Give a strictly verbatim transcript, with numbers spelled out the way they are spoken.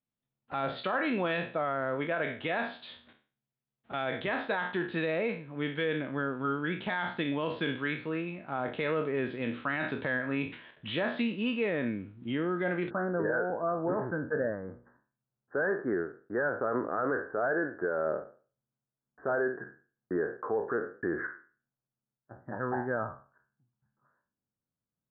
Uh, starting with, uh, we got a guest uh, guest actor today. We've been we're we're recasting Wilson briefly. Uh, Caleb is in France apparently. Jesse Egan, you're going to be playing the yes. role of Wilson today. Thank you. Yes, I'm I'm excited. Uh, excited to be a corporate douche. Here we go.